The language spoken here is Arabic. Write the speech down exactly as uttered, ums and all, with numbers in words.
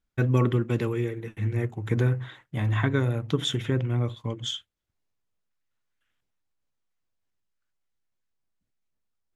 برضو البدوية اللي هناك وكده، يعني حاجة تفصل فيها دماغك خالص.